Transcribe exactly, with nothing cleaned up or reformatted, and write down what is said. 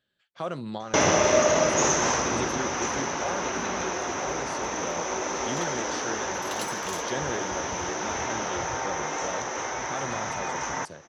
how to monetize it. If you're, if you're on a C E O, you need to make sure that your content is generating revenue, not hemorrhaging revenue, right? How to monetize your content.